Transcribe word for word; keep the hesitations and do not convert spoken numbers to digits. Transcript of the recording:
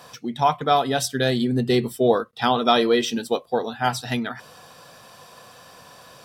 We talked about yesterday, even the day before, talent evaluation is what Portland has to hang their